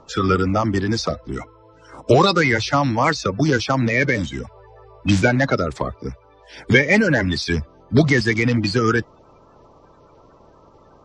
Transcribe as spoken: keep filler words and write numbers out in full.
sırlarından birini saklıyor. Orada yaşam varsa bu yaşam neye benziyor? Bizden ne kadar farklı? Ve en önemlisi, bu gezegenin bize öğrettiği